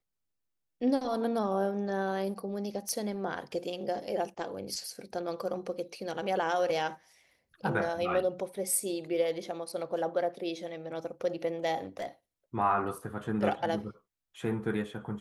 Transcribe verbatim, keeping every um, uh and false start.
No, no, no, è, un- è in comunicazione e marketing in realtà, quindi sto sfruttando ancora un pochettino la mia laurea in, Vabbè, in dai, modo un po' flessibile, diciamo, sono collaboratrice, nemmeno troppo dipendente, ma lo stai facendo al però alla... cento per cento, riesci a